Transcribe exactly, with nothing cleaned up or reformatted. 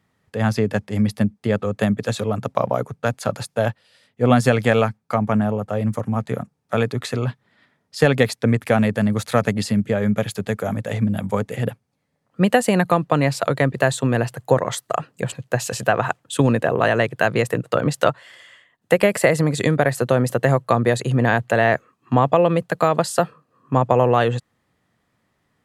Ihan siitä, että ihmisten tietouteen pitäisi jollain tapaa vaikuttaa, että saataisiin tämä jollain selkeällä kampanjalla tai informaation välityksellä selkeäksi, että mitkä on niitä niin kuin strategisimpia ympäristötekoja, mitä ihminen voi tehdä. Mitä siinä kampanjassa oikein pitäisi sun mielestä korostaa, jos nyt tässä sitä vähän suunnitellaan ja leikitään viestintätoimistoa? Tekeekö se esimerkiksi ympäristötoimista tehokkaampi, jos ihminen ajattelee maapallon mittakaavassa, maapallon laajuisesti?